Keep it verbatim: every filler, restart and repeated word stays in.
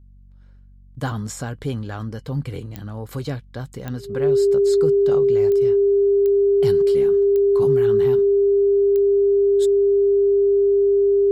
Dansar pinglandet omkring henne och får hjärtat i hennes bröst att skutta av glädje. Äntligen kommer han hem.